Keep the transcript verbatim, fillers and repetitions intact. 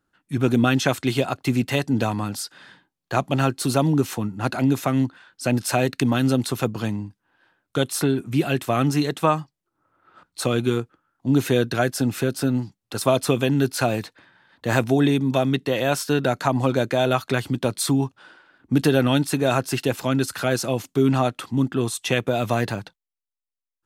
über gemeinschaftliche Aktivitäten damals. Da hat man halt zusammengefunden, hat angefangen, seine Zeit gemeinsam zu verbringen. Götzl, wie alt waren Sie etwa? Zeuge, ungefähr dreizehn, vierzehn, das war zur Wendezeit. Der Herr Wohleben war mit der Erste, da kam Holger Gerlach gleich mit dazu. Mitte der neunziger hat sich der Freundeskreis auf Böhnhardt, Mundlos, Zschäpe erweitert.